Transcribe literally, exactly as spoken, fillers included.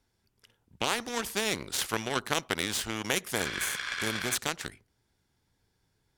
Buy more things from more companies who make things in this country.